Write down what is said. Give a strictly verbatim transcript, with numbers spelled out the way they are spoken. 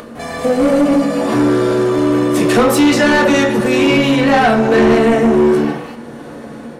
C'est comme si j'avais pris la mer